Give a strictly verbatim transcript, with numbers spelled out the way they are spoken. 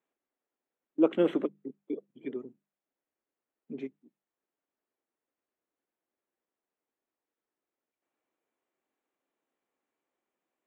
Lucknow super की दूर। जी।